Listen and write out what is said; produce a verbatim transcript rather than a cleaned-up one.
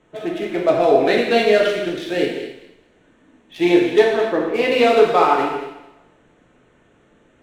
that you can behold, anything else you can see. She is different from any other body